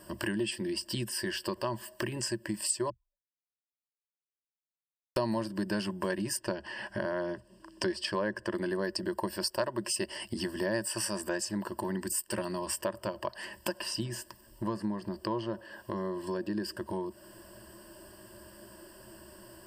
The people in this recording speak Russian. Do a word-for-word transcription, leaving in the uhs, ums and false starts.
привлечь инвестиции, что там в принципе все. Там может быть даже бариста, э, то есть человек, который наливает тебе кофе в Старбаксе, является создателем какого-нибудь странного стартапа. Таксист, возможно, тоже э, владелец какого-то